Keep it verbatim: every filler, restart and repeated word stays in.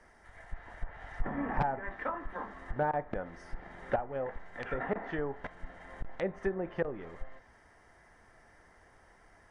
have come from? magnums that will, if they hit you, instantly kill you.